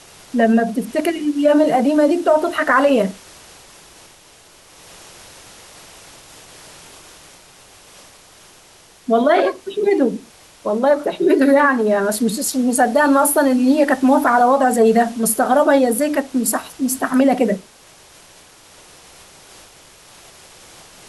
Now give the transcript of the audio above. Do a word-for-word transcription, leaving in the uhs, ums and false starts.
لما بتفتكر الايام القديمه دي بتقعد تضحك عليها. والله بتحمده. والله بتحمده يعني, يعني مش مش مش مصدقه ان اصلا ان هي كانت موافقه على وضع زي ده, مستغربه هي ازاي كانت مسح- مستحمله كده.